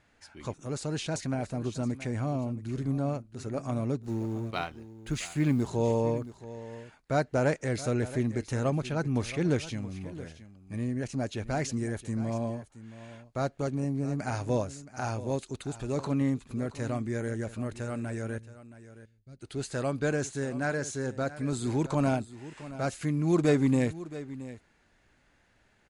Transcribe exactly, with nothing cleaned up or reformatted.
خب حالا سال شصت که من رفتم روزنامه کیهان، دوربینا به اصطلاح آنالوگ بود. بله. توش فیلم می‌خورد. بعد برای ارسال فیلم به تهران ما چقدر مشکل داشتیم اون موقع. یعنی می‌رفتیم از جبهه عکس می‌گرفتیم ما. بعد بعد می‌رفتیم اهواز. اهواز اتوبوس پیدا کنیم فیلم تهران بیاره یا فیلم تهران نیاره. بعد اتوبوس تهران برسه نرسه، بعد فیلم ظهور کنن. بعد فیلم نور ببینه.